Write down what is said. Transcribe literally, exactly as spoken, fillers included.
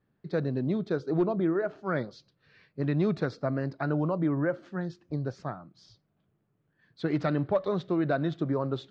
in the New Testament. It will not be referenced in the New Testament, and it will not be referenced in the Psalms. So it's an important story that needs to be understood.